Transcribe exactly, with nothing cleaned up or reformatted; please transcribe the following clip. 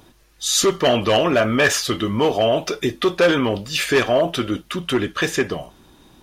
Cependant, la messe de Morante est totalement différente de toutes les précédentes.